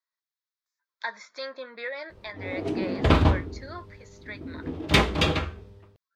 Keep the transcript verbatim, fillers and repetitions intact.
A distinct in bearing and direct gaze were two of his trademarks.